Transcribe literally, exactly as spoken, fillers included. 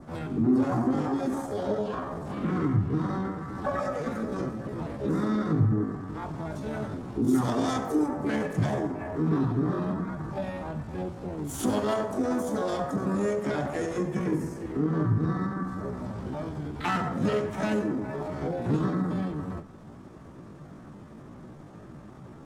Solaku solakuni kake Idris Apekai